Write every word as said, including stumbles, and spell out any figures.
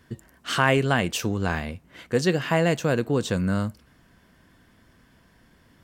highlight 出来。可是这个 highlight 出来的过程呢，